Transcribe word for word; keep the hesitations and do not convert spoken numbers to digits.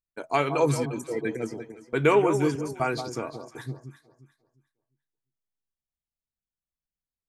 I obviously don't say it doesn't, but no one's listening to Spanish guitar.